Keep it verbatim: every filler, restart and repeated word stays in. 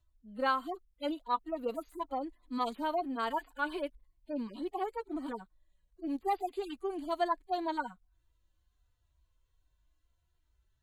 ग्राहक आणि आपलं व्यवस्थापन माझ्यावर नाराज आहेत हे माहीत आहे का तुम्हाला? तुमच्यासाठी ऐकून घ्यावं लागतंय मला.